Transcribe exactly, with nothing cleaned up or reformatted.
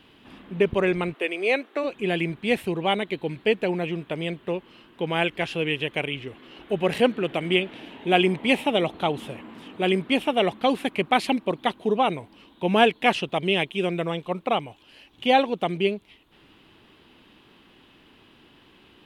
de por el mantenimiento y la limpieza urbana que compete a un ayuntamiento, como es el caso de Villacarrillo. O, por ejemplo, también la limpieza de los cauces, la limpieza de los cauces que pasan por casco urbano, como es el caso también aquí donde nos encontramos, que es algo también